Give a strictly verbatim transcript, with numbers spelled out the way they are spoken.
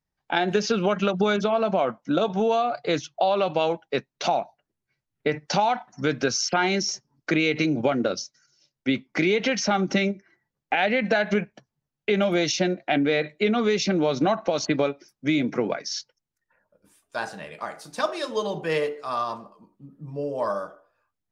And this is what Le Bois is all about. Le Bois is all about a thought, a thought with the science creating wonders. We created something, added that with innovation, and where innovation was not possible, we improvised. Fascinating. All right, so tell me a little bit um, more